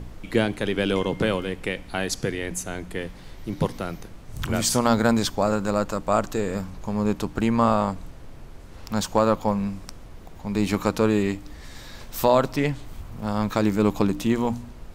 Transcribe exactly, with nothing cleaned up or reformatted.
anche a livello europeo, lei che ha esperienza anche importante. Grazie. Ho visto una grande squadra dall'altra parte, come ho detto prima, una squadra con, con dei giocatori forti anche a livello collettivo.